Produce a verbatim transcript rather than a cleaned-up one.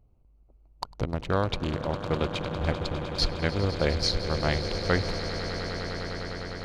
The majority of village inhabitants nevertheless remained faithful.